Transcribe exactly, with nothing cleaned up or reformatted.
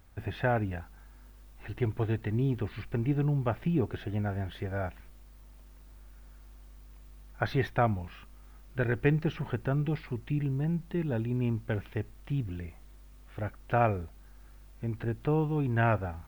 necesaria, el tiempo detenido, suspendido en un vacío que se llena de ansiedad. Así estamos, de repente sujetando sutilmente la línea imperceptible, fractal, entre todo y nada,